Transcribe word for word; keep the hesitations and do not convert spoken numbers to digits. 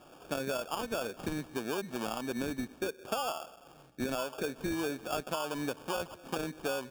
I got, I got to choose the words around to maybe fit her, you know, because she was, I call him the Fresh Prince of